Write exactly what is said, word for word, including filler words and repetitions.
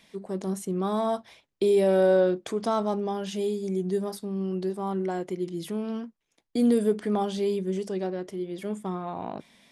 de quoi dans ses mains et heu, tout le temps avant de manger, il est devant son devant la télévision. Il ne veut plus manger, il veut juste regarder la télévision, enfin